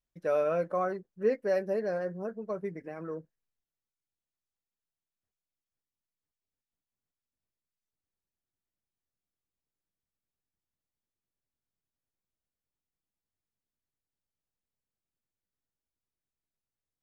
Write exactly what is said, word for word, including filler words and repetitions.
Trời ơi, coi riết ra em thấy là em hết muốn coi phim Việt Nam luôn.